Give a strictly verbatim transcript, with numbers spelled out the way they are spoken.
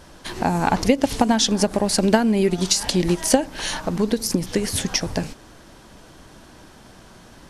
Ответов по нашим запросам данные юридические лица будут сняты с учета.